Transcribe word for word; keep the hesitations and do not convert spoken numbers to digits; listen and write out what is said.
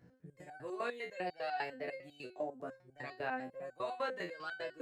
Дорогой и дорогая, дорогие оба, дорогая, дорогого довела до